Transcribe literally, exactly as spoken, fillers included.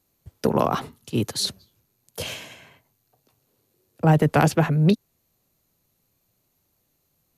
Tervetuloa. Kiitos. Laitetaan vähän mikkiä.